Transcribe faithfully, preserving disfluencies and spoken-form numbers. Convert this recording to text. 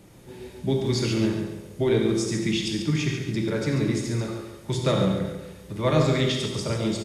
Будут высажены более двадцати тысяч цветущих и декоративно-лиственных кустарников. В два раза увеличится по сравнению с